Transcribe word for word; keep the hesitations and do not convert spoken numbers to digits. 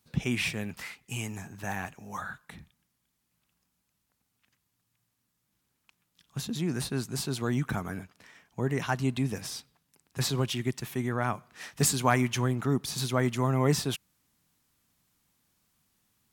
patient in that work. This is you. This is this is where you come in. Where do you, how do you do this? This is what you get to figure out. This is why you join groups. This is why you join Oasis.